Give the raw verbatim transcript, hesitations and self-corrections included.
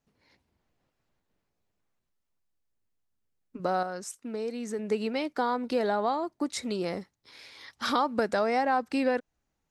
बस मेरी जिंदगी में काम के अलावा कुछ नहीं है। आप बताओ यार, आपकी वर्क